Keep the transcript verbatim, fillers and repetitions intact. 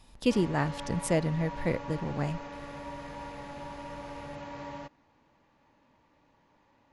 Kitty laughed and said in her pert little way,